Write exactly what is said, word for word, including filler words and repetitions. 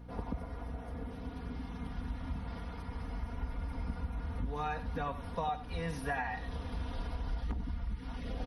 What the fuck is that?